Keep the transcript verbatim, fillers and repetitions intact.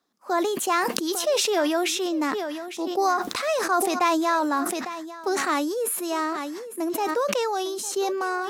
火力强的确是有优势呢，不过太耗费弹药了，不好意思呀，能再多给我一些吗？